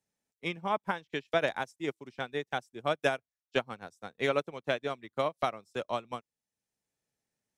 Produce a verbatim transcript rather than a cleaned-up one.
اینها پنج کشور اصلی فروشنده تسلیحات در جهان هستند: ایالات متحده آمریکا، فرانسه، آلمان